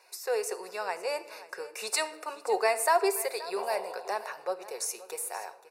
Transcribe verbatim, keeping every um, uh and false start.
숙소에서 운영하는 그 귀중품 보관 서비스를 이용하는 것도 한 방법이 될 수 있겠어요.